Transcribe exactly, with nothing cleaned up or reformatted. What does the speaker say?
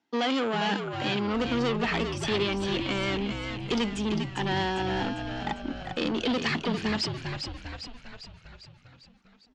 والله هو يعني من وجهة نظري بيبقى حاجات كتير يعني آمم، قلة دين، أنا يعني قلة تحكُّم في النفس.